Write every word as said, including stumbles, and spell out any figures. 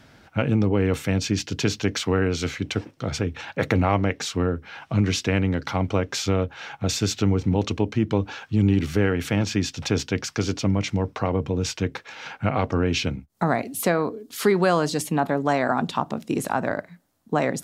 uh, in the way of fancy statistics, whereas if you took, I say, economics, where understanding a complex uh, a system with multiple people, you need very fancy statistics because it's a much more probabilistic uh, operation. All right. So free will is just another layer on top of these other layers.